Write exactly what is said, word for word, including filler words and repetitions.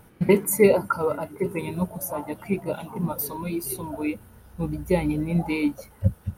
ndetse akaba ateganya no kuzajya kwiga andi masomo yisumbuye mu bijyanye n'indege